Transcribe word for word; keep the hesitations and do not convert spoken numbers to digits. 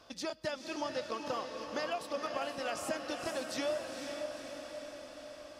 Dieu t'aime, tout le monde est content. Mais lorsqu'on veut parler de la sainteté de Dieu,